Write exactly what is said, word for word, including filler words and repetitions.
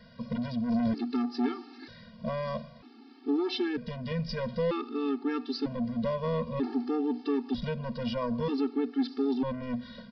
предизборна агитация. Лоша е тенденцията, която се наблюдава по повод последната жалба, за което използваме